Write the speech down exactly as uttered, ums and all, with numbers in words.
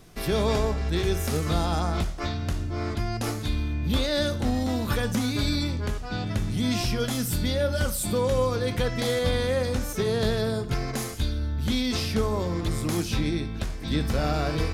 Все весна. Не уходи, еще не спела столько песен. Еще звучит в гитаре